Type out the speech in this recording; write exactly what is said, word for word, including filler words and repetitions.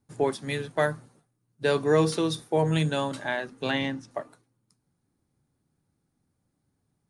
Forest Amusement Park. Del Grosso's, formerly known as Bland's Park.